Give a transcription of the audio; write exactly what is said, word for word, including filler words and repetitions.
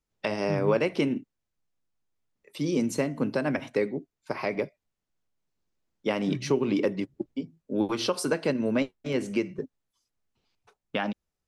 آآ اهم. ولكن في إنسان كنت أنا محتاجه في حاجة يعني اهم. شغل يأدّيه لي، والشخص ده كان مميز جدًا. يعني